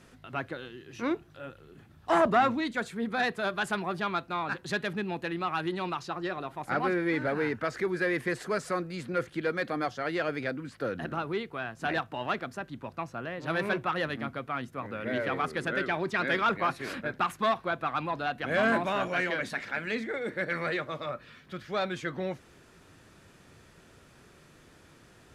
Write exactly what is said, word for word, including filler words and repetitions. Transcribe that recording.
Bah, que... Je, hum euh, oh, bah oui, que je suis bête. Bah, ça me revient maintenant. Ah. J'étais venu de Montélimar à Avignon en marche arrière, alors forcément... Ah oui, oui, bah oui, parce que vous avez fait soixante-dix-neuf kilomètres en marche arrière avec un douze tonnes. Eh bah oui, quoi. Ça a l'air pas vrai comme ça, puis pourtant ça l'est. J'avais mmh. fait le pari avec un copain, histoire de lui faire voir ce que c'était qu'un routier intégral, quoi. Euh, par sport, quoi, par amour de la performance. Eh ben, voyons, que... mais ça crève les yeux. Voyons. Toutefois, monsieur Gonf...